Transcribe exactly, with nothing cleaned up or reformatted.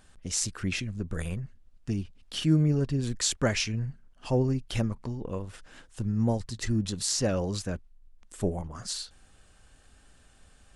a secretion of the brain, the cumulative expression, wholly chemical, of the multitudes of cells that form us.